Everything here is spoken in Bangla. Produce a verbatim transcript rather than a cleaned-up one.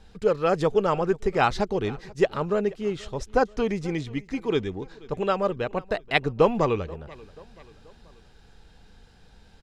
প্রমোটাররা যখন আমাদের থেকে আশা করেন যে আমরা নাকি এই সস্তার তৈরি জিনিস বিক্রি করে দেব, তখন আমার ব্যাপারটা একদম ভালো লাগে না।